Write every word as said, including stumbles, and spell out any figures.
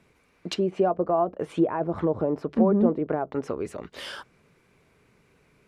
G C runtergeht, sie einfach noch supporten können mhm. und überhaupt und sowieso.